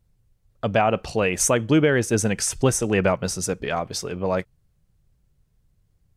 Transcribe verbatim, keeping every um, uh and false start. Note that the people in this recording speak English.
about a place. Like Blueberries isn't explicitly about Mississippi, obviously, but like